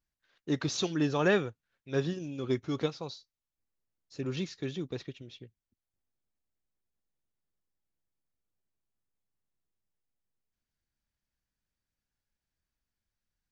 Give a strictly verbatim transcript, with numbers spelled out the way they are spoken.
Et que si on me les enlève, ma vie n'aurait plus aucun sens. C'est logique ce que je dis ou pas, ce que tu me suis?